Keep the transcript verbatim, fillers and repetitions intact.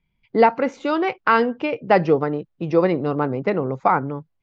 La pressione anche da giovani. I giovani normalmente non lo fanno.